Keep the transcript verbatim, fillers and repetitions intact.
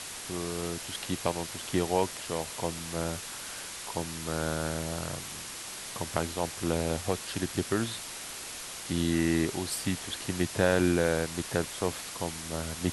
euh, tout ce qui est pardon tout ce qui est rock, genre comme euh, comme euh, comme par exemple euh, Hot Chili Peppers, et aussi tout ce qui est métal, euh, métal soft comme euh,